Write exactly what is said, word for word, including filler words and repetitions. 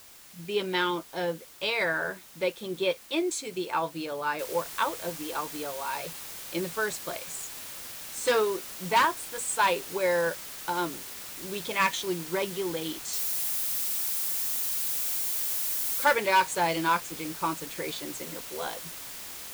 the amount of air that can get into the alveoli or out of the alveoli in the first place. So that's the site where um, we can actually regulate carbon dioxide and oxygen concentrations in your blood.